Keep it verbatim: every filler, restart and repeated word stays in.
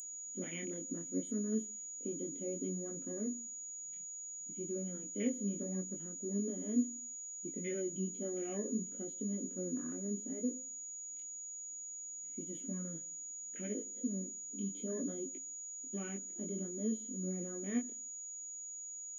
bland like my first one was, paint the entire thing one color. If you're doing it like this and you don't want to put hot glue in the end, you can really detail it out and custom it and put an otter inside it. If you just want to cut it and detail it like black I did on this and red on that,